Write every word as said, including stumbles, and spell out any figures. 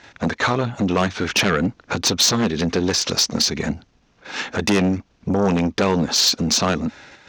and the colour and life of Charon had subsided into listlessness again, a dim, mourning dullness and silence.